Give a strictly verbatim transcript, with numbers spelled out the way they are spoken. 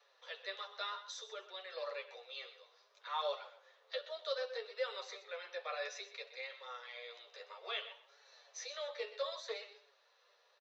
El tema está súper bueno y lo recomiendo. Ahora, el punto de este video no es simplemente para decir que el tema es un tema bueno, sino que entonces